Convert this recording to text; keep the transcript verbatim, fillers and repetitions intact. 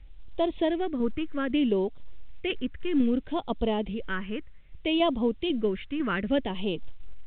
तर सर्व भौतिकवादी लोक ते इतके मूर्ख अपराधी आहेत ते या भौतिक गोष्टी वाढवत आहेत.